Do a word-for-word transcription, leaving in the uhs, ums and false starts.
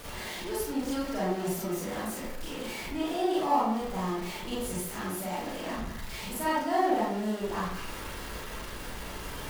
Just niin tyttölmissä sun sydänsykkii, niin ei oo mitään itsestään selviä. Sä et löydä niitä